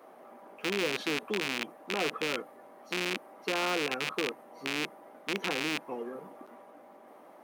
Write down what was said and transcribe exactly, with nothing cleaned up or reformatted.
成员是杜米、迈克尔、基加兰赫及米坦利·保文。